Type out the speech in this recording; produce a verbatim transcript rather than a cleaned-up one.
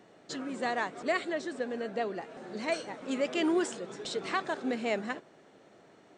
الوزارات لا احنا جزء من الدولة. الهيئة إذا كان وصلت باش تحقق مهامها